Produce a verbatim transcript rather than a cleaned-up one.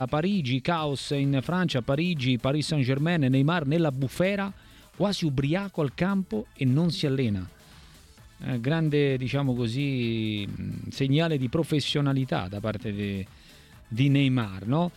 Parigi, caos in Francia, Parigi, Paris Saint-Germain, Neymar nella bufera, quasi ubriaco al campo e non si allena. Eh, grande, diciamo così, segnale di professionalità da parte di, di Neymar, no?